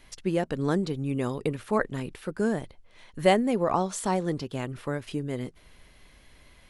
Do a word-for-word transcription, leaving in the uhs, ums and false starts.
to be up in London, you know, in a fortnight for good. Then they were all silent again for a few minutes.